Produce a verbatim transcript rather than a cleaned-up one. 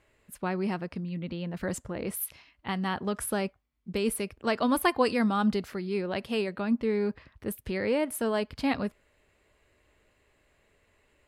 It's why we have a community in the first place. And that looks like basic, like almost like what your mom did for you. Like, hey, you're going through this period, so like chant with